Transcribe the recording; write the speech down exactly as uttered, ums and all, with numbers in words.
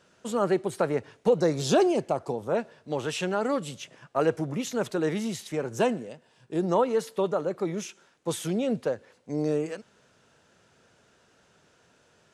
Na tej podstawie podejrzenie takowe może się narodzić, ale publiczne w telewizji stwierdzenie, no jest to daleko już posunięte.